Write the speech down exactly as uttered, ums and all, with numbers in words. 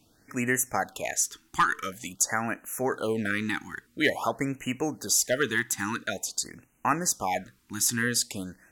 Leaders Podcast, part of the Talent four oh nine Network. We are helping people discover their talent altitude. On this pod, listeners can